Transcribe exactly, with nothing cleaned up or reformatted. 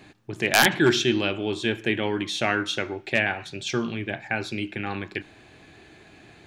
with the accuracy level as if they'd already sired several calves, and certainly that has an economic advantage.